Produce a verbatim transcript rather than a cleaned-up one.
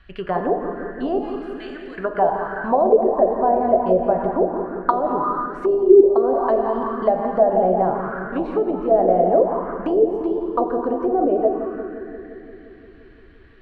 గాను ఏఐ స్నేహపూర్వక మౌలిక సదుపాయాల ఏర్పాటుకు ఆరు సియుఆర్ఐఈ లబ్ధిదారులైన విశ్వవిద్యాలయాల్లో డిఎస్టి ఒక కృత్రిమ మేధస్సు